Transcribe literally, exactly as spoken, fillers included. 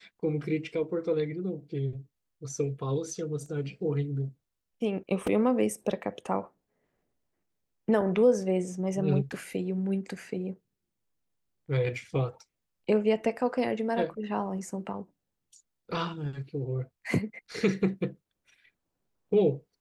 Como criticar o Porto Alegre, não, porque o São Paulo, sim, é uma cidade horrenda. Sim, eu fui uma vez pra capital. Não, duas vezes, mas é É, muito feio, muito feio. é, de fato. Eu vi até calcanhar de É. maracujá lá em São Paulo. Ah, que horror. Bom.